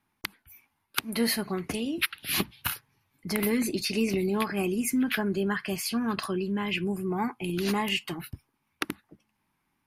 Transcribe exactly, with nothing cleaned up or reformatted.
De ce côté, Deleuze utilise le néoréalisme comme démarcation entre l'image-mouvement et l'image-temps.